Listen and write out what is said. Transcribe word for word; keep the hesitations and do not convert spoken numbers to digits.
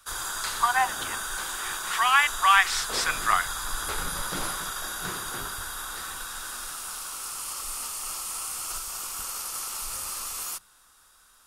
Try that again. Fried rice syndrome.